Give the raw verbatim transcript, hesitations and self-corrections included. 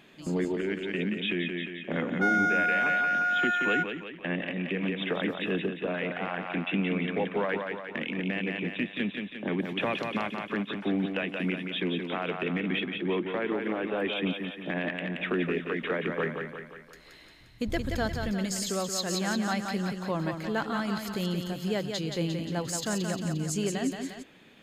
And we would urge them to uh, rule that out swiftly uh, and demonstrate uh, that they are continuing to operate uh, in a manner consistent uh, with the type of market principles they committed to as part of their membership of the World Trade Organisation uh, and through their free trade agreement. Id-Deputat Prim Ministru Awstraljan Michael McCormack laqa l-ftehim ta' vjaġġi bejn l-Awstralja u New Zealand